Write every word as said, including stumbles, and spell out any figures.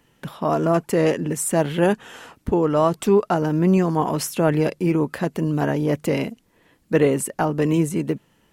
حالات لسر پولات و ألمنيوم استراليا إيرو كتن مريته برز ألبنيزي